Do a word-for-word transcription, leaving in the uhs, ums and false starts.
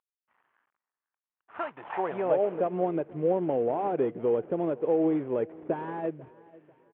I feel like someone that's more melodic, though, like someone that's always like sad,